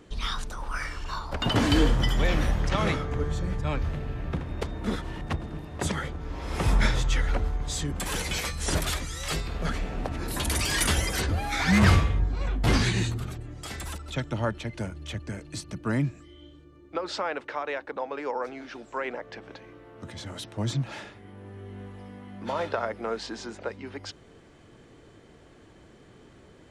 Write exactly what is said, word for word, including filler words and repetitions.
Get out the wormhole. Wait a minute, Tony. What did you say? Tony. Sorry. Check out the suit. Okay. Check the heart, check the, check the, is it the brain? No sign of cardiac anomaly or unusual brain activity. Okay, so it's poison? My diagnosis is that you've experienced